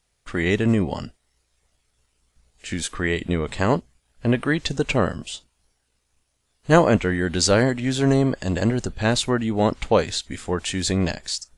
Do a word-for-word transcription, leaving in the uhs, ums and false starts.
create a new one. Choose Create New Account and agree to the terms. Now enter your desired username and enter the password you want twice before choosing Next.